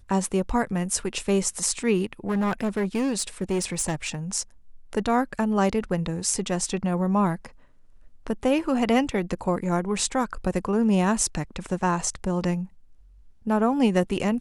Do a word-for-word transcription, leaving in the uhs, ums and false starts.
as the apartments which faced the street were not ever used for these receptions, the dark, unlighted windows suggested no remark, but they who had entered the courtyard were struck by the gloomy aspect of the vast building. Not only that the